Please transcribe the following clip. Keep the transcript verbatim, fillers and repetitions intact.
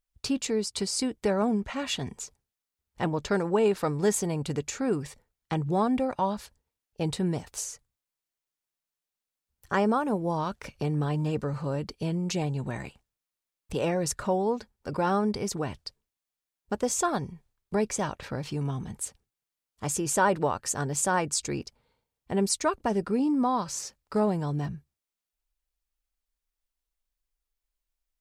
teachers to suit their own passions, and will turn away from listening to the truth and wander off into myths. I am on a walk in my neighborhood in January. The air is cold, the ground is wet, but the sun breaks out for a few moments. I see sidewalks on a side street, and am struck by the green moss growing on them.